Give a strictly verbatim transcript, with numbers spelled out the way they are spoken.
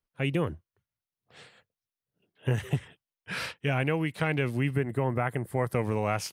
How you doing? Yeah, I know we kind of, we've been going back and forth over the last